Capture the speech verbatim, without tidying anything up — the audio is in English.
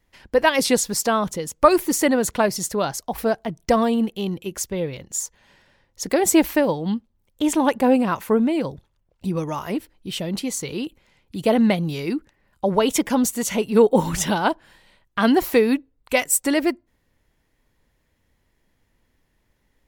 But that is just for starters. Both the cinemas closest to us offer a dine-in experience. So going to see a film is like going out for a meal. You arrive, you're shown to your seat, you get a menu, a waiter comes to take your order, and the food gets delivered.